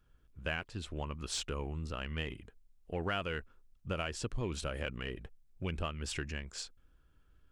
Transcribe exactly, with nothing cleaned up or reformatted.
That is one of the stones I made, or rather, that I supposed I had made, went on Mister Jenks.